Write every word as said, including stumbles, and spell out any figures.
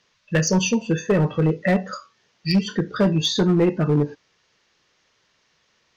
L'ascension se fait entre les hêtres jusque près du sommet par une.